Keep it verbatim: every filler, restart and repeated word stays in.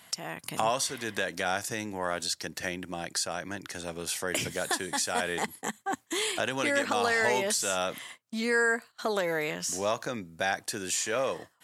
attack. And I also did that guy thing where I just contained my excitement because I was afraid if I got too excited, I didn't want You're to get hilarious. my hopes up. You're hilarious. Welcome back to the show.